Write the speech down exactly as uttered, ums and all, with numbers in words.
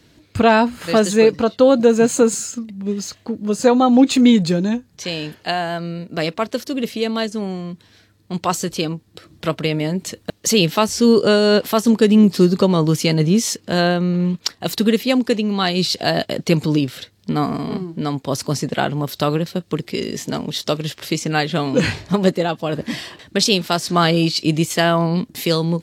para fazer, para todas essas... Você é uma multimídia, né? Sim. Um, bem, a parte da fotografia é mais um, um passatempo, propriamente. Sim, faço, uh, faço um bocadinho de tudo, como a Luciana disse. Um, a fotografia é um bocadinho mais uh, tempo livre. Não, hum. não me posso considerar uma fotógrafa, porque senão os fotógrafos profissionais vão, vão bater à porta. Mas sim, faço mais edição, filme,